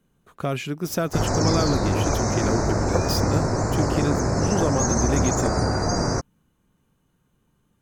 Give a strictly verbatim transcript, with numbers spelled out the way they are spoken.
Karşılıklı sert açıklamalarla geçti Türkiye ile Avrupa Birliği arasında. Türkiye'nin uzun zamandır dile getirdiği